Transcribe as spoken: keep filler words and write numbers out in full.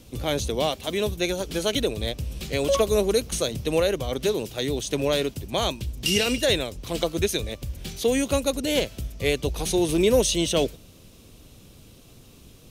に関しては旅の出先でもね、えー、お近くのフレックスさん行ってもらえればある程度の対応をしてもらえるって、まあディーラーみたいな感覚ですよね。そういう感覚で、えーと、仮装済みの新車を